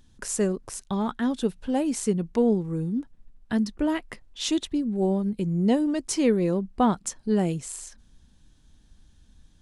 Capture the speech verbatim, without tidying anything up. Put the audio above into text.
silks are out of place in a ballroom, and black should be worn in no material but lace.